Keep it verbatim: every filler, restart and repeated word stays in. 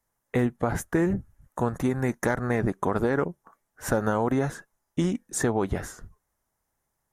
El pastel contiene carne de cordero, zanahorias y cebollas.